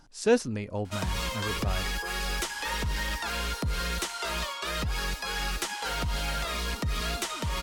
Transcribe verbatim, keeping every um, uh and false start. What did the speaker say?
"Certainly, old man," I replied.